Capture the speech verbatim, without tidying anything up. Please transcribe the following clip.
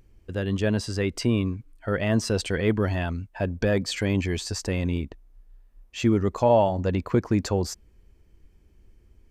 that in Genesis eighteen, her ancestor Abraham had begged strangers to stay and eat. She would recall that he quickly told